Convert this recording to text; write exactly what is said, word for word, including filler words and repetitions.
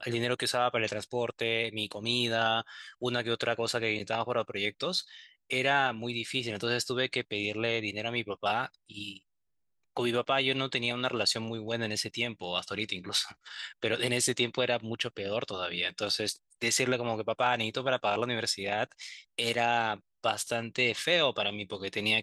el dinero que usaba para el transporte, mi comida, una que otra cosa que necesitaba para proyectos, era muy difícil. Entonces tuve que pedirle dinero a mi papá y con mi papá yo no tenía una relación muy buena en ese tiempo, hasta ahorita incluso, pero en ese tiempo era mucho peor todavía. Entonces, decirle como que papá, necesito para pagar la universidad era bastante feo para mí porque tenía